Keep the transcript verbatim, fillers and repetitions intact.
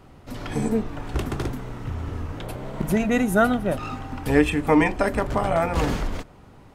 Desrenderizando, velho. Eu tive que aumentar aqui a parada, mano.